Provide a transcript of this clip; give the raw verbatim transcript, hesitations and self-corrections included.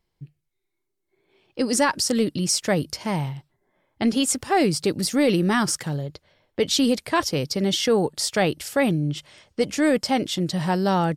It was absolutely straight hair, and he supposed it was really mouse-coloured, but she had cut it in a short, straight fringe that drew attention to her large,